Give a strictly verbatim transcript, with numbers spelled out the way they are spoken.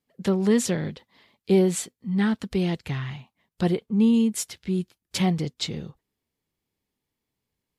the lizard is not the bad guy, but it needs to be tended to.